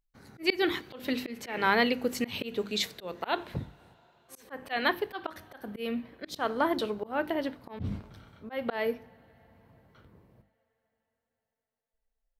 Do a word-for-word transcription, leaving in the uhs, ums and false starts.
نزيدو نحطو الفلفل تاعنا انا اللي كنت نحيته كي شفتوه طاب. الوصفه تاعنا في طبق التقديم، ان شاء الله جربوها وتعجبكم. باي باي.